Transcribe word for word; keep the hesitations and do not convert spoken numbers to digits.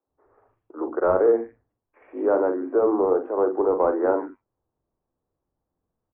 lucrare și analizăm cea mai bună variantă